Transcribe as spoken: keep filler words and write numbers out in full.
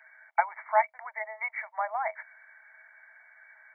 I was frightened within an inch of my life.